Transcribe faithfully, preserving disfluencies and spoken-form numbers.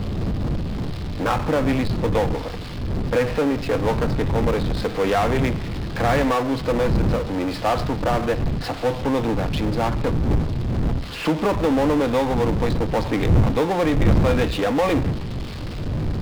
Napravili smo dogovor. Predstavnici advokatske komore su se pojavili krajem avgusta meseca u Ministarstvu pravde sa potpuno drugačijim zahtjevom. Suprotnom onome dogovoru koji smo postigli. A dogovor je bio sljedeći. Ja molim